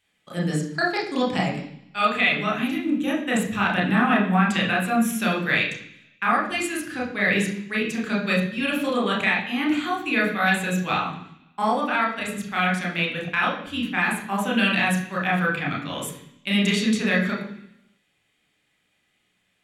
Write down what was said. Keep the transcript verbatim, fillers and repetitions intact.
In this perfect little peg. Okay, well, I didn't get this pot, but now I want it. That sounds so great. Our Place's cookware is great to cook with, beautiful to look at, and healthier for us as well. All of Our Place's products are made without P FAS, also known as forever chemicals. In addition to their cook